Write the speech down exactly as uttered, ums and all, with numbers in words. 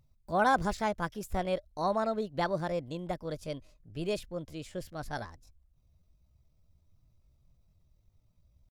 কড়া ভাষায় পাকিস্তানের অমানবিক ব্যবহারের নিন্দা করেছেন বিদেশমন্ত্রী সুষমা স্বরাজ।